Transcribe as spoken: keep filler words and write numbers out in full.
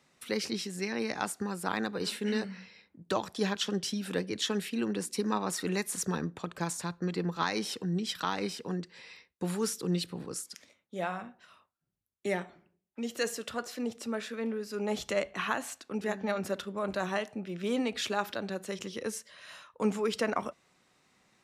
flächliche Serie erstmal sein, aber ich finde, doch, die hat schon Tiefe. Da geht schon viel um das Thema, was wir letztes Mal im Podcast hatten, mit dem Reich und nicht reich und bewusst und nicht bewusst. Ja, ja. Nichtsdestotrotz finde ich zum Beispiel, wenn du so Nächte hast, und wir hatten ja uns darüber unterhalten, wie wenig Schlaf dann tatsächlich ist und wo ich dann auch